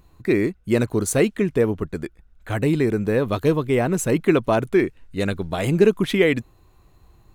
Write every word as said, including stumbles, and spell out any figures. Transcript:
எனக்கு ஒரு சைக்கிள் தேவைப்பட்டது. கடையில இருந்த வகை வகையான சைக்கிள பார்த்து எனக்கு பயங்கர குஷியாயிடுச்சு.